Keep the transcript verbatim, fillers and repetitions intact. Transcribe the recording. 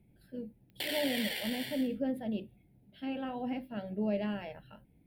คือที่โรงเรียนหนูก็ไม่ค่อยมีเพื่อนสนิทให้เล่าให้ฟังด้วยได้อะค่ะ